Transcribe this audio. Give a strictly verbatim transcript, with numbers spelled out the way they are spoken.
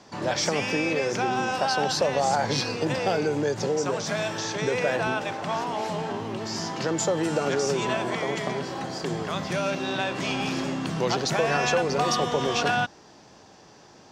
La chanter euh, d'une façon sauvage dans le métro de, de Paris. J'aime ça vivre dangereusement, mettons, je pense. Bon, je risque pas grand-chose, hein, ils sont pas méchants.